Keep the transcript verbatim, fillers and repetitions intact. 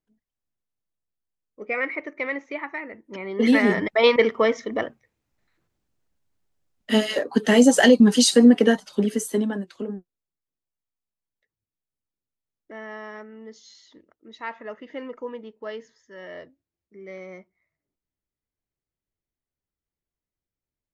وكمان حتة كمان السياحة فعلا، يعني ان احنا قوليلي. نبين الكويس في البلد. آه كنت عايزة أسألك، مفيش فيلم كده هتدخليه في السينما ندخله؟ آه، مش مش عارفة لو في فيلم كوميدي كويس، آه، ل...